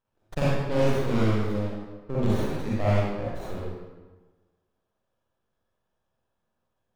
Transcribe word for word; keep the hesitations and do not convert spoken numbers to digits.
这都是不一般的。